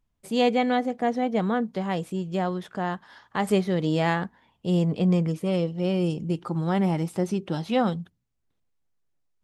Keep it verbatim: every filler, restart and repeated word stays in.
Si ella no hace caso de llamado, entonces ahí sí ya busca asesoría en, en el I C F de, de cómo manejar esta situación.